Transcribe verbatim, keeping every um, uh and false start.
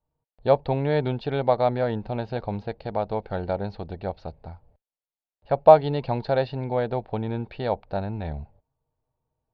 옆 동료의 눈치를 봐가며 인터넷을 검색해봐도 별다른 소득이 없었다. 협박이니 경찰에 신고해도 본인은 피해 없다는 내용.